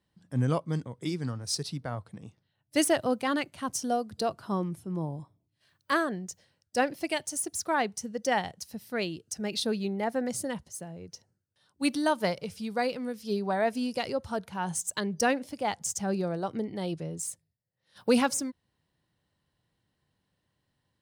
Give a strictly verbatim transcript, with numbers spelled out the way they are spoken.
an allotment, or even on a city balcony. Visit organic catalogue dot com for more. And don't forget to subscribe to The Dirt for free to make sure you never miss an episode. We'd love it if you rate and review wherever you get your podcasts, and don't forget to tell your allotment neighbours. We have some